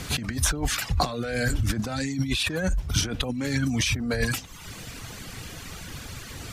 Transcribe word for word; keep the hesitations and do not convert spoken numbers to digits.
kibiców, ale wydaje mi się, że to my musimy